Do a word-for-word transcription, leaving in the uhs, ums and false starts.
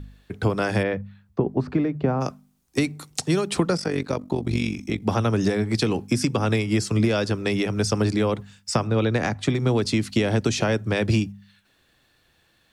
fit होना है, तो उसके लिए क्या एक यू नो छोटा सा एक आपको भी एक बहाना मिल जाएगा कि चलो इसी बहाने ये सुन लिया आज हमने, ये हमने समझ लिया और सामने वाले ने एक्चुअली में वो अचीव किया है, तो शायद मैं भी